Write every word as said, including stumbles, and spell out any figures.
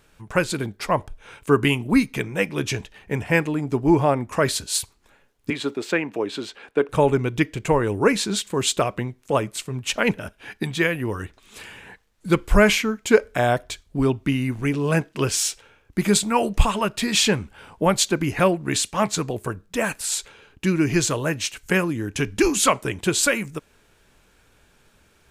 President Trump for being weak and negligent in handling the Wuhan crisis. These are the same voices that called him a dictatorial racist for stopping flights from China in January. The pressure to act will be relentless because no politician wants to be held responsible for deaths due to his alleged failure to do something to save the